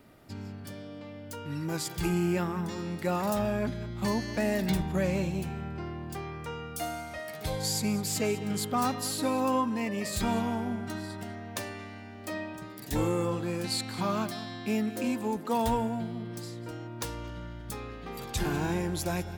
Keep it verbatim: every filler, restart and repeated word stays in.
Must be on guard, hope and pray. Seems Satan spots so many souls. World is caught in evil goals. For times like